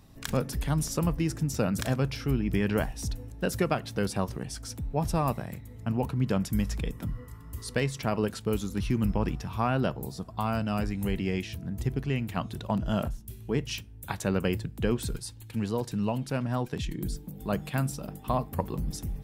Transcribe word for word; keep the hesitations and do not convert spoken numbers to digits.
But can some of these concerns ever truly be addressed? Let's go back to those health risks. What are they, and what can be done to mitigate them? Space travel exposes the human body to higher levels of ionizing radiation than typically encountered on Earth, which, at elevated doses, can result in long-term health issues like cancer, heart problems,